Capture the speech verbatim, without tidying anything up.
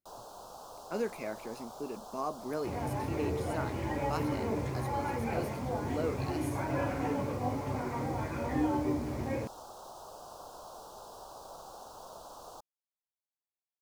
Other characters included Bob Brilliant's teenage son, Button, as well as his cousin, Lotus.